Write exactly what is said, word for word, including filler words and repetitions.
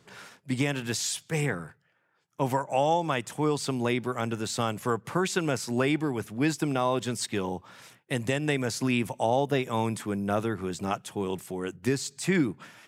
began to despair over all my toilsome labor under the sun. For a person must labor with wisdom, knowledge, and skill, and then they must leave all they own to another who has not toiled for it. This too